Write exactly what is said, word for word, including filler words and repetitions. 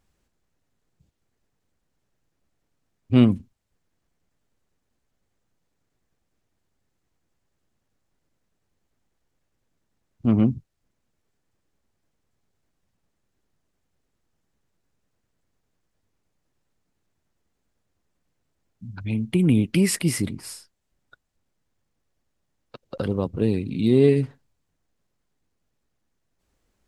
हम्म। हम्म। Nineteen eighties की series. अरे बाप रे। ये